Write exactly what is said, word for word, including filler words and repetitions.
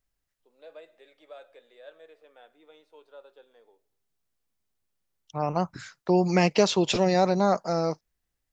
तुमने भाई दिल की बात कर ली यार मेरे से, मैं भी वही सोच रहा था चलने को। हाँ ना। तो मैं क्या सोच रहा हूँ यार, है ना,